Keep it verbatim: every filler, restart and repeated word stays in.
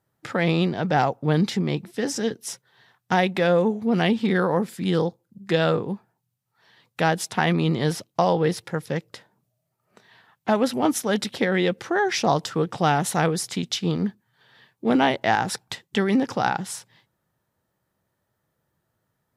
praying about when to make visits. I go when I hear or feel go. God's timing is always perfect. I was once led to carry a prayer shawl to a class I was teaching. When I asked during the class